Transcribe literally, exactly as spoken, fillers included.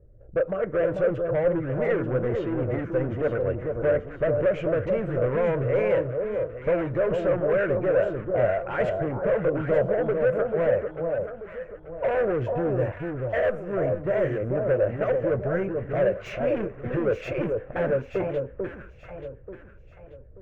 But my grandsons call me weird when they see me do things differently, like, like brushing my teeth with the wrong hand. When we go somewhere to get a uh, ice cream cone, but we go home a different way. Always do that, every day, and you're going to help your brain and achieve, to achieve at an